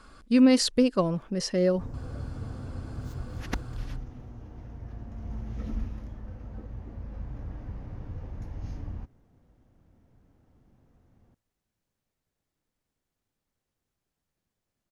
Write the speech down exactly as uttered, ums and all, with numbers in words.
You may speak on, Miss Hale.